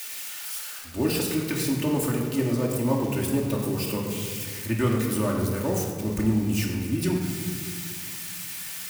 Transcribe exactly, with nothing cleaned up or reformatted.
Больше скрытых симптомов аллергии назвать не могу. То есть нет такого, что ребенок визуально здоров, мы по нему ничего не видим.